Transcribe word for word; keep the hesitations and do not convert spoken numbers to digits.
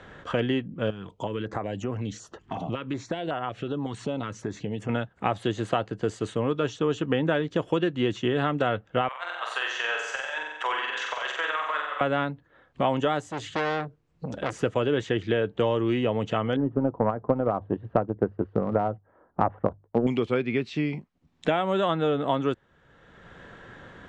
خیلی قابل توجه نیست آه. و بیشتر در افراد مسن هستش که میتونه افزایش سطح تستوسترون رو داشته باشه، به این دلیل که خود دی اچ ای هم در روند افزایش سن تولیدش کاهش پیدا می‌کنه بدن و اونجا هستش که استفاده به شکل دارویی یا مکمل میتونه کمک کنه به افزایش سطح تستوسترون در افراد. اون دو تای دیگه چی؟ در مورد آندرو